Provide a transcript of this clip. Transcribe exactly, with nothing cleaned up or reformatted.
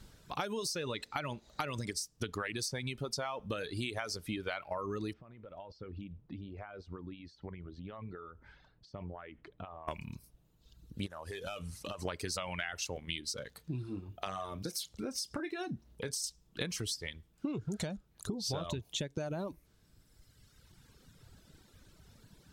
I will say, like, I don't I don't think it's the greatest thing he puts out, but he has a few that are really funny. But also he he has released when he was younger some like um you know his, of of like his own actual music. Mm-hmm. Um, that's that's pretty good. It's interesting. Hmm, okay, cool. So, we'll have to check that out.